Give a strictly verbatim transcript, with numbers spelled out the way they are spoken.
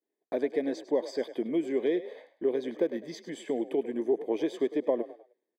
avec un espoir certes mesuré, le résultat des discussions autour du nouveau projet souhaité par le